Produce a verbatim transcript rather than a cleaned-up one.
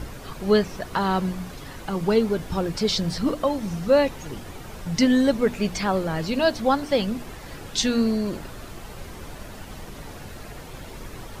with um, uh, wayward politicians who overtly, deliberately tell lies. You know, it's one thing to